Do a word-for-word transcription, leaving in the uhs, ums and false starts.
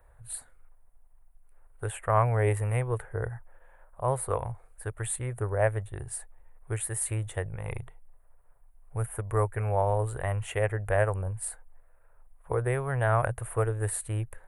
The strong rays enabled her also to perceive the ravages which the siege had made, with the broken walls and shattered battlements, for they were now at the foot of the steep